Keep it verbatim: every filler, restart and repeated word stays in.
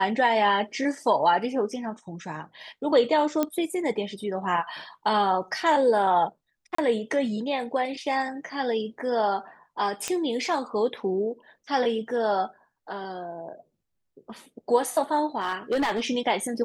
蓝钻呀、知否啊这些我经常重刷。如果一定要说最近的电视剧的话，呃，看了看了一个《一念关山》，看了一个呃《清明上河图》，看了一个呃《国色芳华》，有哪个是你感兴趣